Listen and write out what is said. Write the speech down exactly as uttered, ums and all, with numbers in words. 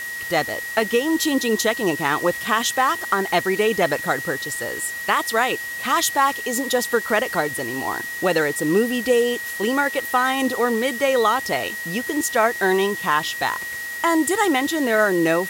Debit, a game-changing checking account with cash back on everyday debit card purchases. That's right, cash back isn't just for credit cards anymore. Whether it's a movie date, flea market find, or midday latte, you can start earning cash back. And did I mention there are no